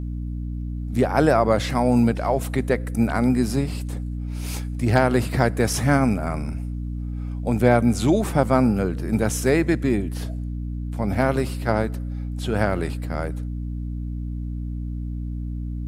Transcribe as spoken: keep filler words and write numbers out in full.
Wir alle aber schauen mit aufgedecktem Angesicht die Herrlichkeit des Herrn an und werden so verwandelt in dasselbe Bild von Herrlichkeit zu Herrlichkeit.